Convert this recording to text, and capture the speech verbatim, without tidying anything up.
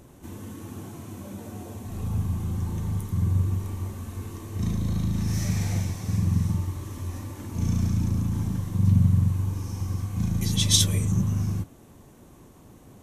Isn't she sweet?